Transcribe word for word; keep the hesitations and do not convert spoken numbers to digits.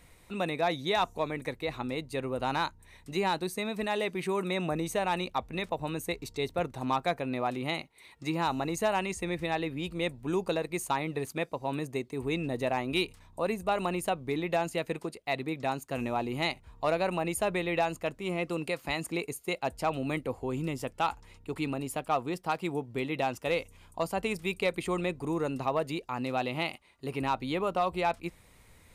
बनेगा ये आप कमेंट करके हमें जरूर बताना। जी हाँ, तो सेमीफिनाल एपिसोड में मनीषा रानी अपने परफॉर्मेंस से स्टेज पर धमाका करने वाली हैं। जी हाँ, मनीषा रानी सेमीफिनाल वीक में ब्लू कलर की साइन ड्रेस में परफॉर्मेंस देते हुए नजर आएंगी और इस बार मनीषा बेली डांस या फिर कुछ एरोबिक डांस करने वाली हैं। और अगर मनीषा बेली डांस करती हैं तो उनके फैंस के लिए इससे अच्छा मूवमेंट हो ही नहीं सकता, क्योंकि मनीषा का विश था कि वो बेली डांस करे। और साथ ही इस वीक के एपिसोड में गुरु रंधावा जी आने वाले हैं। लेकिन आप ये बताओ कि आप इस